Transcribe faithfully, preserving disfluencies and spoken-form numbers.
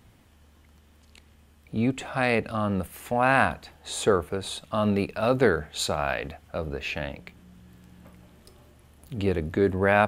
You tie it on the flat surface on the other side of the shank. Get a good wrap